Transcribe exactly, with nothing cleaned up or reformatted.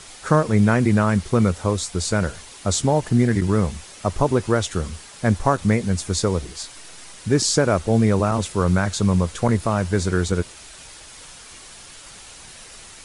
Currently ninety-nine Plymouth hosts the center, a small community room, a public restroom, and park maintenance facilities. This setup only allows for a maximum of twenty-five visitors at a